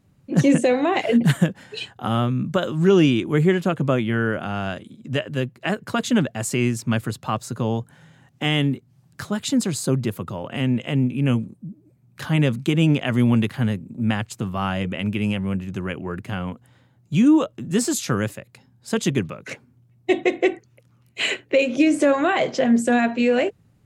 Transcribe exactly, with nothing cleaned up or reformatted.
Thank you so much. um, but really, we're here to talk about your uh, the, the collection of essays, My First Popsicle, and collections are so difficult, and and you know, kind of getting everyone to kind of match the vibe and getting everyone to do the right word count. You, this is terrific. Such a good book. Thank you so much. I'm so happy you like it.